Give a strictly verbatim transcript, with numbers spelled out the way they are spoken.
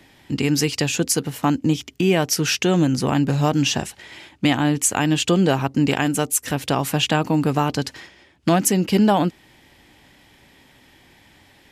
in dem sich der Schütze befand, nicht eher zu stürmen, so ein Behördenchef. Mehr als eine Stunde hatten die Einsatzkräfte auf Verstärkung gewartet. neunzehn Kinder und